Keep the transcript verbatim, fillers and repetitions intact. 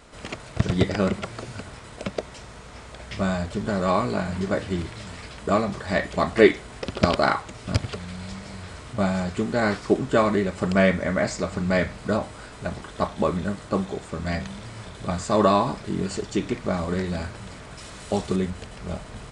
dễ hơn. Và chúng ta đó là như vậy thì đó là một hệ quản trị đào tạo. Và chúng ta cũng cho đây là phần mềm, em ét là phần mềm đó, là một tập bởi vì nó tông của phần mềm. Và sau đó thì nó sẽ chỉ kích vào đây là AutoLink.